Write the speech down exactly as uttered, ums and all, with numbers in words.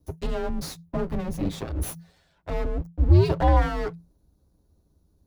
and organizations. Um, we are